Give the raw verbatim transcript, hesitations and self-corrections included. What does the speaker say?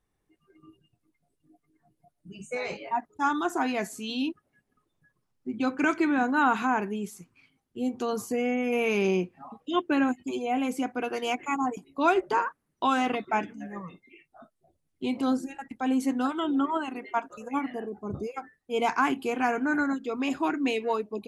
Dice, la chama sabía, sí. Yo creo que me van a bajar, dice. Y entonces, no, pero es que ella le decía, pero tenía cara de escolta o de repartidor. Y entonces la tipa le dice, no, no, no, de repartidor, de repartidor. Y era, ay, qué raro, no, no, no, yo mejor me voy, porque